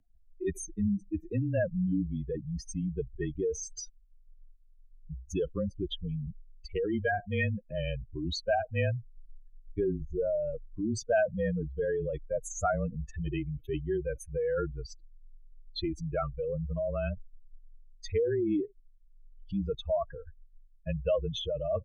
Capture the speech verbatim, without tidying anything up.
it's in it's in that movie that you see the biggest difference between Terry Batman and Bruce Batman, because uh, Bruce Batman was very like that silent, intimidating figure that's there just chasing down villains and all that. Terry, he's a talker and doesn't shut up,